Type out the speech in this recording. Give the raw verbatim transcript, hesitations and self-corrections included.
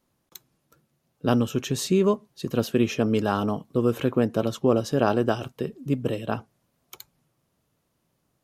L'anno successivo si trasferisce a Milano, dove frequenta la Scuola serale d'arte di Brera.